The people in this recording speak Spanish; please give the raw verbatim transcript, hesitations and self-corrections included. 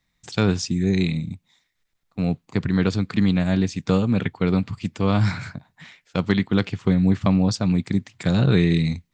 muestras así de como que primero son criminales y todo, me recuerda un poquito a esa película que fue muy famosa, muy criticada de